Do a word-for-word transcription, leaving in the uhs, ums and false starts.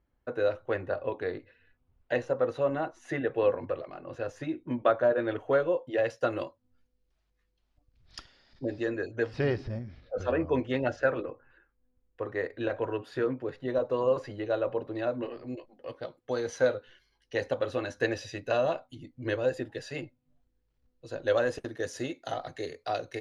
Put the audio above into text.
te das cuenta, ok, a esta persona sí le puedo romper la mano, o sea, sí va a caer en el juego y a esta no, ¿me entiendes? De- Sí, sí, saben con pero quién hacerlo, porque la corrupción pues llega a todos y llega la oportunidad, no- no- o sea, puede ser que esta persona esté necesitada y me va a decir que sí. O sea, le va a decir que sí a, a que, a que